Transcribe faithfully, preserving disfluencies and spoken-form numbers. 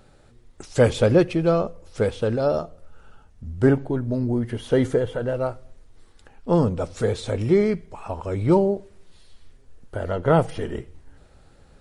فیصله چې دا فیصله بالکل مونږ وایو چې صحیح فیصله ده. د فیصلې هغه یو پیراګراف چې دی